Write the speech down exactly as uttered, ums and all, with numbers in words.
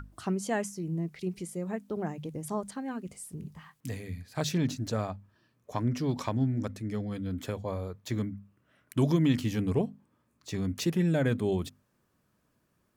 감시할 수 있는 그린피스의 활동을 알게 돼서 참여하게 됐습니다. 네, 사실 진짜 광주 가뭄 같은 경우에는 제가 지금 녹음일 기준으로 지금 칠 일 날에도